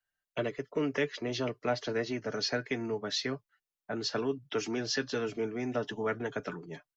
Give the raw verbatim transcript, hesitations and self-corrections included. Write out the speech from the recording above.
En aquest context neix el Pla Estratègic de Recerca i Innovació en Salut dos mil setze dos mil vint del Govern de Catalunya.